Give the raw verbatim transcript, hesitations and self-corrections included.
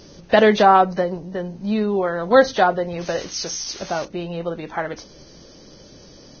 better job than, than you or a worse job than you, but it's just about being able to be a part of a team.